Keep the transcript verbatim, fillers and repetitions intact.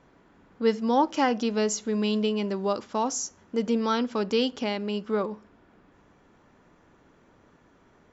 With more caregivers remaining in the workforce, the demand for day care may grow.